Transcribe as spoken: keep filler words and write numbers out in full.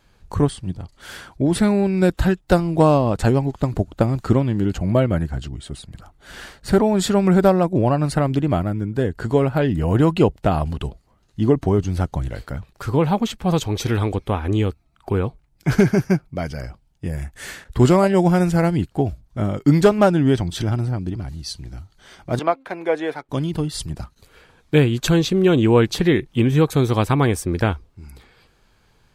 그렇습니다. 오세훈의 탈당과 자유한국당 복당은 그런 의미를 정말 많이 가지고 있었습니다. 새로운 실험을 해달라고 원하는 사람들이 많았는데 그걸 할 여력이 없다 아무도. 이걸 보여준 사건이랄까요? 그걸 하고 싶어서 정치를 한 것도 아니었고요. 맞아요. 예, 도전하려고 하는 사람이 있고 어, 응전만을 위해 정치를 하는 사람들이 많이 있습니다. 마지막 한 가지의 사건이 더 있습니다. 네, 이천십 년 이월 칠일 임수혁 선수가 사망했습니다. 음.